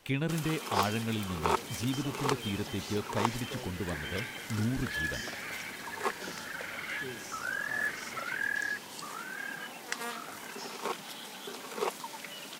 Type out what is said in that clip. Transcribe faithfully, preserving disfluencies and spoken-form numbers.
കിണറിന്റെ ആഴങ്ങളിൽ നിന്ന് ജീവിതത്തിന്റെ തീരത്തേക്ക് കൈപിടിച്ചു കൊണ്ടുവന്നത് നൂറ് ജീവൻ.